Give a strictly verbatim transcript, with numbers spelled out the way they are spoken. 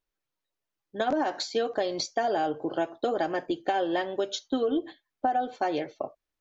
Nova acció que instal·la el corrector gramatical Language Tool per al Firefox.